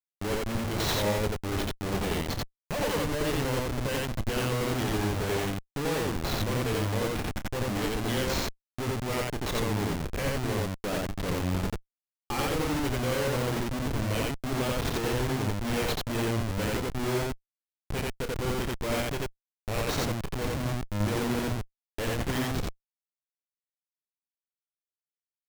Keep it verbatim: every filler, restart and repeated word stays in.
what we just saw the first four days. All of them ready to back down in a close Monday, March twentieth. Yes, the brackets are moved. Everyone brackets are moved. I don't even know how many people might be left standing in the E S P N mega pool. Pick the perfect bracket out of some twenty million entries.